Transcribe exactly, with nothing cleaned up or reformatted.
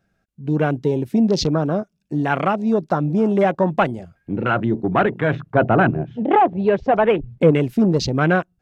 Durante el fin de semana, la radio también le acompaña. Radio Comarcas Catalanas. Radio Sabadell. En el fin de semana,